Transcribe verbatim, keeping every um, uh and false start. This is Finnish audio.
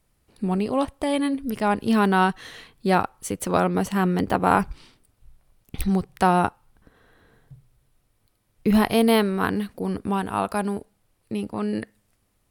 moniulotteinen, mikä on ihanaa, ja sitten se voi olla myös hämmentävää, mutta yhä enemmän, kun mä oon alkanut niin kun